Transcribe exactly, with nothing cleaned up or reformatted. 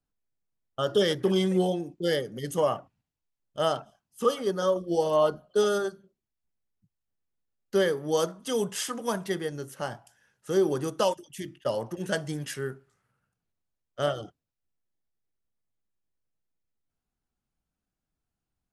啊，对，冬阴功，对，没错儿。呃，所以呢，我的对，我就吃不惯这边的菜，所以我就到处去找中餐厅吃。嗯，